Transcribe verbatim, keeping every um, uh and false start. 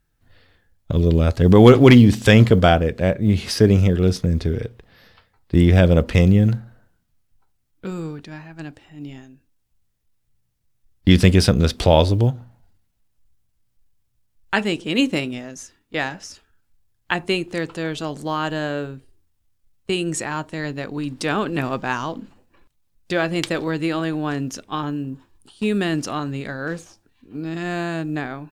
a little out there. But what what do you think about it? At, you sitting here listening to it, do you have an opinion? Ooh, do I have an opinion? Do you think it's something that's plausible? I think anything is, yes. I think that there's a lot of things out there that we don't know about. Do I think that we're the only ones on humans on the earth? Uh, no.